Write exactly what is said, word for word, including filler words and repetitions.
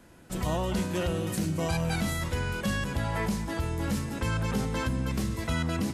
To all you girls and boys.